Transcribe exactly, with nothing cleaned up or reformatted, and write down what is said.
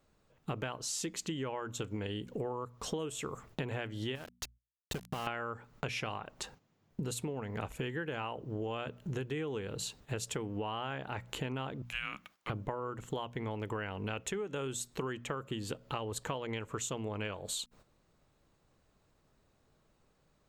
about sixty yards of me or closer and have yet to fire a shot. This morning, I figured out what the deal is as to why I cannot get a bird flopping on the ground. Now, two of those three turkeys, I was calling in for someone else.